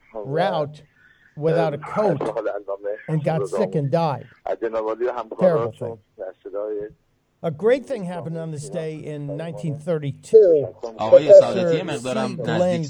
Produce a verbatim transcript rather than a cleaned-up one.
route without a coat and got sick and died. Terrible thing. A great thing happened on this day in nineteen thirty-two. Sir C. Glenn